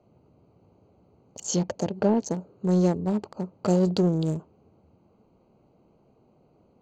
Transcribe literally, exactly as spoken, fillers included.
Сектор газа, моя бабка колдунья.